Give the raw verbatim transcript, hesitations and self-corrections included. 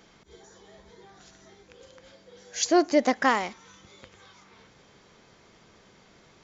Что ты такая?